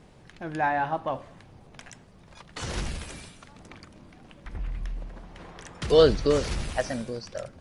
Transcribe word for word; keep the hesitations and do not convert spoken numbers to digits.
ابلع يا هطف. جوز جوز حسن جوز ترى.